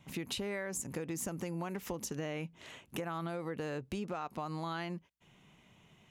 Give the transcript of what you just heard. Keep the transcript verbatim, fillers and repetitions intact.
off your chairs and go do something wonderful today. Get on over to Bebop online.